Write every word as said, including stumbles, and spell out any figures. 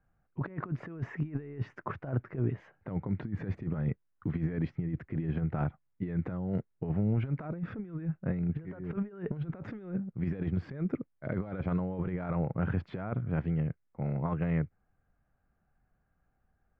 O que é que aconteceu a seguir a este cortar de cabeça? Então, como tu disseste bem, o Viserys tinha dito que queria jantar. E então houve um jantar em família. Em jantar que... de família. Um jantar de família. O Viserys no centro. Agora já não o obrigaram a rastejar. Já vinha com alguém a...